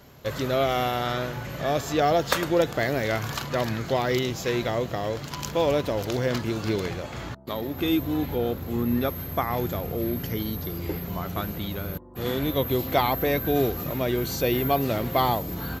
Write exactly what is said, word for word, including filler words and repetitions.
見到啊，我試下啦，朱古力餅嚟㗎，又唔貴，四九九，不過咧就好輕飄飄其實。扭機菇個半一包就 O K 嘅，買翻啲啦。佢呢個叫咖啡菇，咁啊要四蚊兩包。